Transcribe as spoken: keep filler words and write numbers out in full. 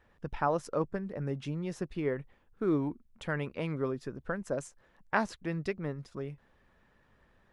The palace opened, and the genius appeared, who, turning angrily to the princess, asked indignantly,